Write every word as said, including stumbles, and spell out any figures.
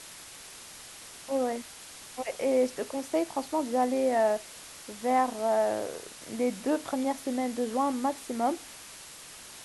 Ouais. Ouais, et je te conseille franchement d'y aller euh, vers euh, les deux premières semaines de juin maximum.